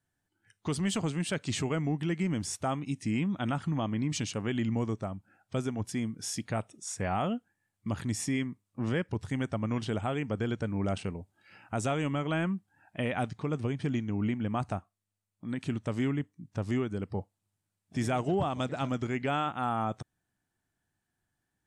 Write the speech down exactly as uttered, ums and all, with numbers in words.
קוסמים שחושבים שהכישורי מוגלגים הם סתם איטיים, אנחנו מאמינים ששווה ללמוד אותם. ואז הם מוצאים סיכת שיער, מכניסים ופותחים את המנעול של הארי בדלת הנעולה שלו. אז הארי אומר להם, עד כל הדברים שלי נעולים למטה. כאילו תביאו לי, תביאו את זה לפה. תיזהרו, המד, המדרגה,